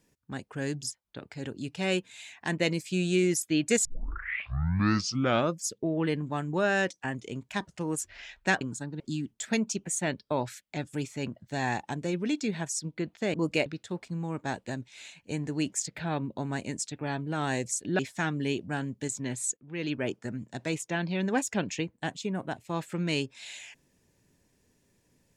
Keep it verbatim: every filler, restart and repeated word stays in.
microbes dot co dot uk. And then if you use the Disclaimers Loves, all in one word and in capitals, that means I'm going to give you twenty percent off everything there. And they really do have some good things. We'll get to be talking more about them in the weeks to come on my Instagram lives. Lovely family run business. Really rate them. Are based down here in the West Country, actually not that far from me.